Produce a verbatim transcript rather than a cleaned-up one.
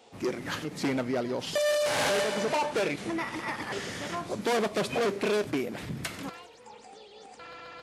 kirja. Nyt siinä vielä jossain. Eikö se paperi? Toivottavasti olet repiin.